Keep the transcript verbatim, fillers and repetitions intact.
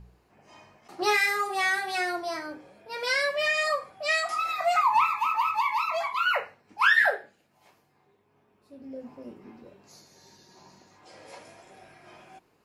Meow, meow, meow, meow. Meow, meow, meow. Meow, meow, meow, meow, meow, meow, meow. Silly baby.